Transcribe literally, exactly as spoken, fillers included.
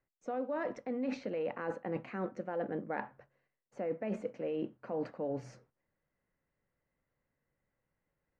So I worked initially as an account development rep. So basically cold calls.